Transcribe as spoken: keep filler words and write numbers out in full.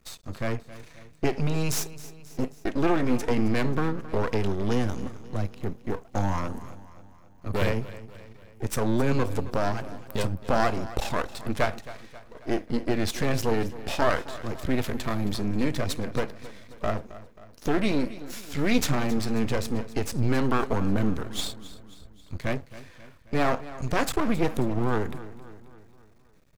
okay? It means, it, it literally means a member or a limb, like your, your arm, okay? Right. It's a limb of the body. It's yeah. a body part. In fact, it, it is translated part, like three different times in the New Testament, but uh, thirty-three times in the New Testament, it's member or members, okay? Now, that's where we get the word